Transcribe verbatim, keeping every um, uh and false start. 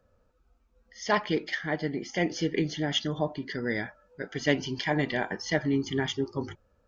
Sakic had an extensive international hockey career, representing Canada at seven international competitions.